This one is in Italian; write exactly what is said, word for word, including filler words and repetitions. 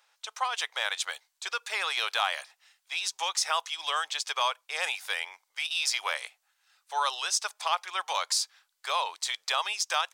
to project management, to the paleo diet. These books help you learn just about anything the easy way. For a list of popular books, go to dummies dot